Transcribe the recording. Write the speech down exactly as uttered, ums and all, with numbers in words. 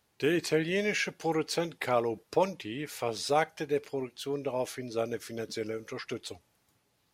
Der italienische Produzent Carlo Ponti versagte der Produktion daraufhin seine finanzielle Unterstützung.